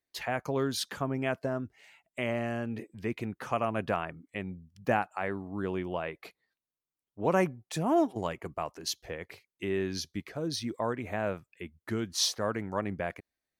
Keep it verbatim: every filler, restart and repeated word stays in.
tacklers coming at them, and they can cut on a dime, and that I really like. What I don't like about this pick is because you already have a good starting running back